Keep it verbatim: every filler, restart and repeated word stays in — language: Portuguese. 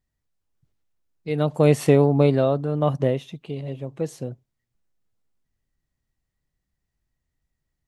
E não conheceu o melhor do Nordeste, que é João Pessoa.